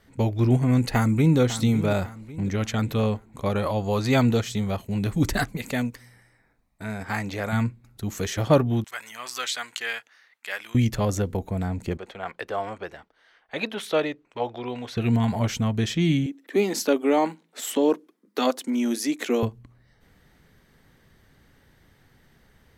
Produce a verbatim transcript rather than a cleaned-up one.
با گروهمون تمرین داشتیم و اونجا چند تا کار آوازی هم داشتیم و خونده بودم، یکم حنجرم تو فشار بود و نیاز داشتم که گلویی تازه بکنم که بتونم ادامه بدم. اگه دوست دارید با گروه موسیقی ما هم آشنا بشید، توی اینستاگرام سورب دات میوزیک رو